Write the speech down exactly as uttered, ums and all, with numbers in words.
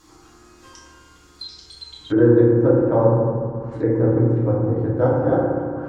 sechsundzwanzigtausendssechshundertfünfzig, was der ich jetzt das, ja?